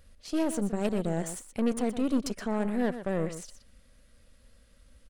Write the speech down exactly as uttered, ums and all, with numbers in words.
She has invited us, and it's our duty to call on her first.